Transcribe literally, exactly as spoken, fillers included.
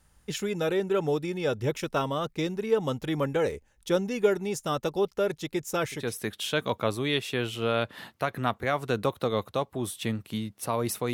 શ્રી નરેન્દ્ર મોદીની અધ્યક્ષતામાં કેન્દ્રીય મંત્રીમંડળે ચંદીગઢની સ્નાતકોત્તર ચિકિત્સા શિક્ષક okazuje się, że tak naprawdę doktor Oktopus dzięki całej swojej